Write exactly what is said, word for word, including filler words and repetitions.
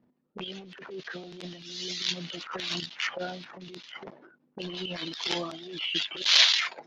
iyi modoka ikaba igendana n'izindi modoka zisanzwe ndetse umwihariko wayo ifite